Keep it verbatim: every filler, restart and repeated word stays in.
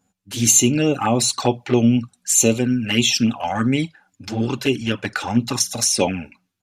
Die Single-Auskopplung "Seven Nation Army" wurde ihr bekanntester Song.